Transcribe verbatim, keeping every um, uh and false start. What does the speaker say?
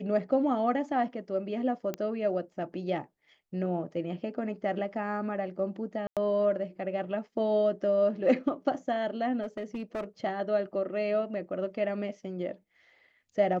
no es como ahora, sabes, que tú envías la foto vía WhatsApp y ya. No, tenías que conectar la cámara al computador, descargar las fotos, luego pasarlas, no sé si por chat o al correo, me acuerdo que era Messenger. O sea, era